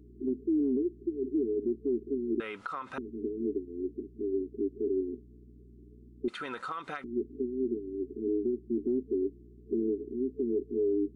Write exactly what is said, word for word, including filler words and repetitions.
A compact between the compact